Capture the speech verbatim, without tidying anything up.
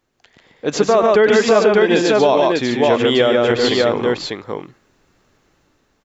It's, it's about thirty-seven minutes walk to Jamia Nursing Home.